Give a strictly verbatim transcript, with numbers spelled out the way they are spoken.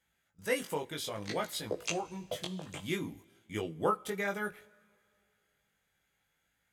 They focus on what's important to you. You'll work together